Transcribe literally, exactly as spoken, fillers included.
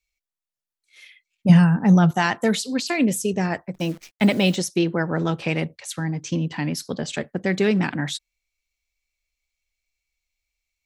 Yeah, I love that. There's, we're starting to see that, I think, and it may just be where we're located because we're in a teeny tiny school district, but they're doing that in our